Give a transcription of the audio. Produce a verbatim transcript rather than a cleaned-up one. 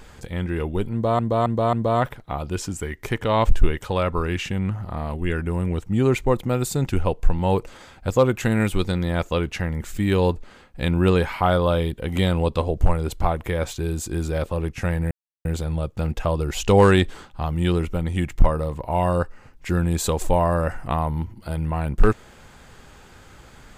Andrea Wittenbach. Uh, this is a kickoff to a collaboration uh, we are doing with Mueller Sports Medicine to help promote athletic trainers within the athletic training field and really highlight, again, what the whole point of this podcast is, is athletic trainers and let them tell their story. Um, Mueller's been a huge part of our journey so far, um, and mine personally.